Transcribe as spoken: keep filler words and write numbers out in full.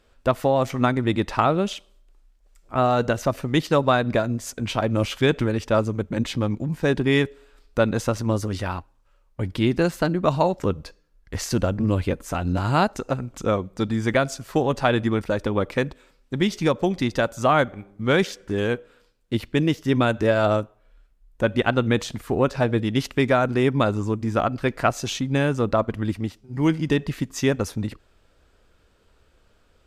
davor schon lange vegetarisch. Äh, das war für mich nochmal ein ganz entscheidender Schritt. Wenn ich da so mit Menschen in meinem Umfeld rede, dann ist das immer so, ja, und geht das dann überhaupt? Und isst du dann nur noch jetzt Salat? Und äh, so diese ganzen Vorurteile, die man vielleicht darüber kennt. Ein wichtiger Punkt, den ich dazu sagen möchte, ich bin nicht jemand, der dann die anderen Menschen verurteilt, wenn die nicht vegan leben. Also so diese andere krasse Schiene, so damit will ich mich null identifizieren. Das finde ich